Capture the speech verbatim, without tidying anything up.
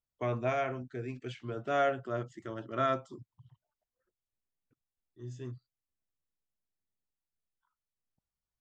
para andar um bocadinho, para experimentar, claro, fica mais barato. E sim.